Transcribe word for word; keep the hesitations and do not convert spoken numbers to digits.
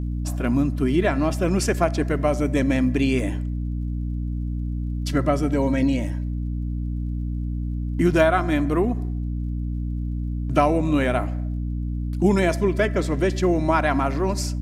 Strământuirea noastră nu se face pe bază de membrie, ci pe bază de omenie. Iuda era membru, dar om nu era. Unul i-a spus: tăi că să vezi ce om mare am ajuns,